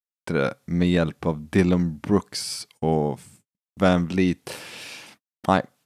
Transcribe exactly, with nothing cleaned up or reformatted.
med hjälp av Dylan Brooks och Van Vliet. Nej,